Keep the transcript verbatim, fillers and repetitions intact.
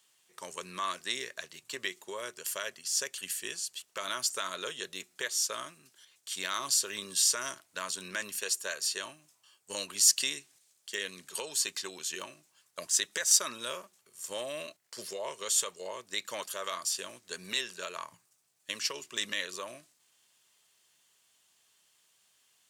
qu'on va demander à des Québécois de faire des sacrifices, puis que pendant ce temps-là, il y a des personnes qui, en se réunissant dans une manifestation, vont risquer qu'il y ait une grosse éclosion. Donc, ces personnes-là vont pouvoir recevoir des contraventions de mille dollars. Même chose pour les maisons.